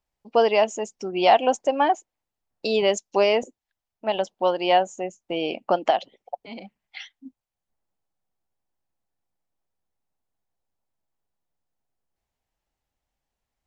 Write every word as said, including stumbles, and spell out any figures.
podrías estudiar los temas y después me los podrías, este, contar.